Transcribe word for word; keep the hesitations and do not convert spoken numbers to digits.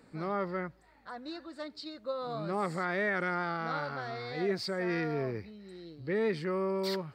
Nova... Amigos antigos. Nova era. Nova era. Isso aí. Salve. Beijo.